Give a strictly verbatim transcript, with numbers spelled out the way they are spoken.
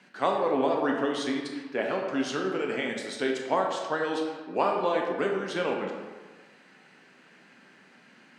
Colorado Lottery proceeds to help preserve and enhance the state's parks, trails, wildlife, rivers, and open